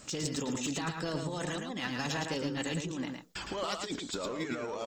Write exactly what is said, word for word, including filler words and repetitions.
acest drum și dacă vor rămâne angajate în regiune. Well, I think so. You know,